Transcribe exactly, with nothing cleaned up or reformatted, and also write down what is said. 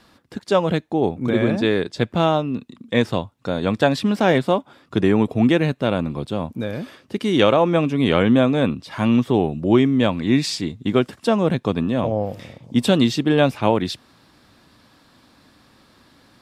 특정을 했고 그리고 네. 이제 재판에서 그러니까 영장 심사에서 그 내용을 공개를 했다라는 거죠. 네. 특히 열아홉 명 중에 열 명은 장소, 모임명, 일시 이걸 특정을 했거든요. 어. 이천이십일 년 사월 이십